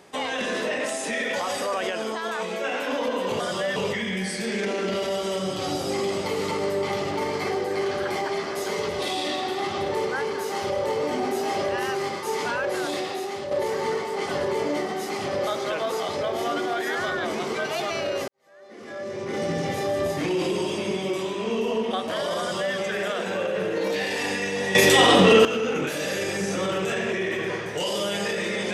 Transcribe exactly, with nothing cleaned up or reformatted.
Az sonra gel.